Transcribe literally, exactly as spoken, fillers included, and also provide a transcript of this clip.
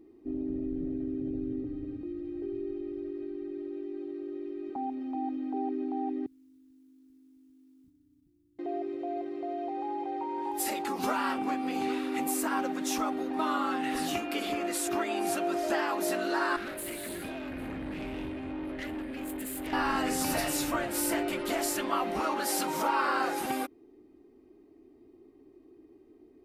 Take a ride with me inside of a troubled mind. You can hear the screams of a thousand lives. Best friends second guessing my will to survive.